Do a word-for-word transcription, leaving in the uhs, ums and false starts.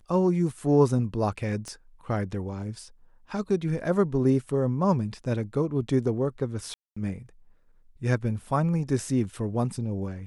"Oh, you fools and blockheads!" cried their wives. "How could you ever believe for a moment that a goat would do the work of a servant maid? You have been finely deceived for once in a way.